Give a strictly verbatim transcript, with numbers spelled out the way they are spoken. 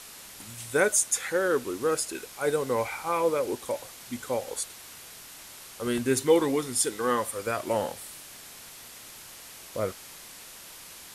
That's terribly rusted. I don't know how that would call, be caused. I mean, this motor wasn't sitting around for that long. But